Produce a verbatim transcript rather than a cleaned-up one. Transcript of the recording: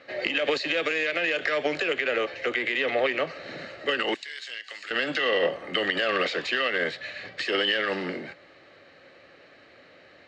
Y la posibilidad de ganar y dar cada puntero, que era lo, lo que queríamos hoy, ¿no? Bueno, ustedes en el complemento dominaron las acciones, se adueñaron